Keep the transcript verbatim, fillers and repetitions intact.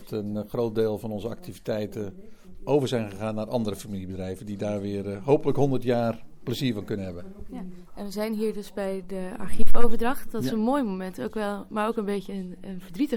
Een groot deel van onze activiteiten over zijn gegaan naar andere familiebedrijven die daar weer uh, hopelijk honderd jaar plezier van kunnen hebben. Ja, en we zijn hier dus bij de archiefoverdracht. Dat is ja. een mooi moment, ook wel, maar ook een beetje een, een verdrietig